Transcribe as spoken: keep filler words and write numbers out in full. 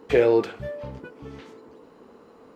Chilled.